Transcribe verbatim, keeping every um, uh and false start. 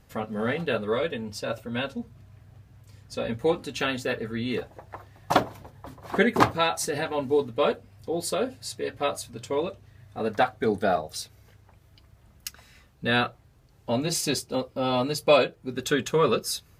Front Marine down the road in South Fremantle. So important to change that every year. Critical parts to have on board the boat, also spare parts for the toilet, are the duckbill valves. Now, on this system, uh, on this boat with the two toilets,